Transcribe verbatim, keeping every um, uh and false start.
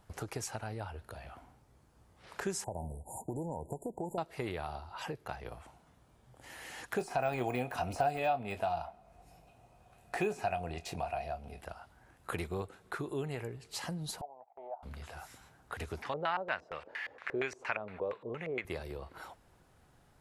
어떻게 살아야 할까요? 그 사랑을 우리는 어떻게 보답해야 할까요? 그 사랑에 우리는 감사해야 합니다. 그 사랑을 잊지 말아야 합니다. 그리고 그 은혜를 찬송해야 합니다. 그리고 더 나아가서 그 사랑과 은혜에 대하여